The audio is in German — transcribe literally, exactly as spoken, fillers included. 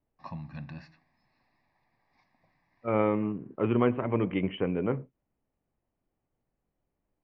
kommen könntest? Ähm, also du meinst einfach nur Gegenstände, ne?